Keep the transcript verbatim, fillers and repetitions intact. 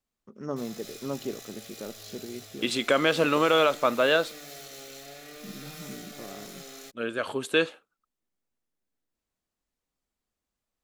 No me interesa, no quiero calificar tu servicio. ¿Y si cambias el número de las pantallas? ¿Desde ajustes?